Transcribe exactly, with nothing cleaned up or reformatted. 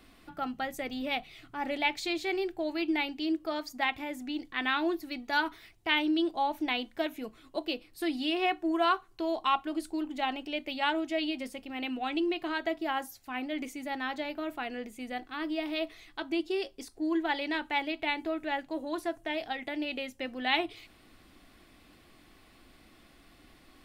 compulsory है. A relaxation in COVID nineteen curves that has been announced with the timing of night curfew. Okay, सो ये है पूरा. तो आप लोग स्कूल जाने के लिए तैयार हो जाइए. जैसे कि मैंने मॉर्निंग में कहा था कि आज फाइनल डिसीजन आ जाएगा, और फाइनल डिसीजन आ गया है. अब देखिए स्कूल वाले ना पहले टेंथ और ट्वेल्थ को हो सकता है अल्टरनेट डेज पे बुलाएं,